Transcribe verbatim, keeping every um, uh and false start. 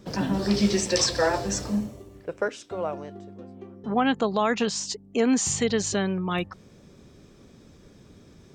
Uh-huh. Could you just describe the school? The first school I went to was one of the largest in-citizen migrant